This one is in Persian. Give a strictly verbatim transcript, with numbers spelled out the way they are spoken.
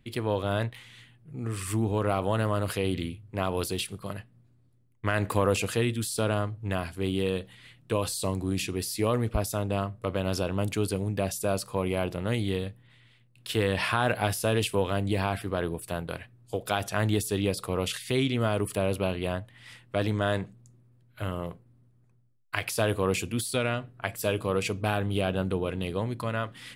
که واقعا روح و روان منو خیلی نوازش میکنه. من کاراشو خیلی دوست دارم، نحوه داستانگوییشو بسیار میپسندم و به نظر من جزء اون دسته از کارگرداناییه که هر اثرش واقعا یه حرفی برای گفتن داره. خب قطعا یه سری از کاراش خیلی معروف تر از بقیه‌ان، ولی من اکثر کاراشو دوست دارم، اکثر کاراشو برمیگردم دوباره نگاه میکنم